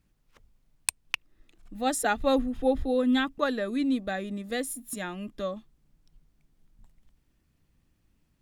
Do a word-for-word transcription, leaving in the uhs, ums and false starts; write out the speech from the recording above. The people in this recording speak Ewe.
Vɔsa ƒe ʋuƒoƒo nyakpɔ le Winneba Universitya ŋutɔ.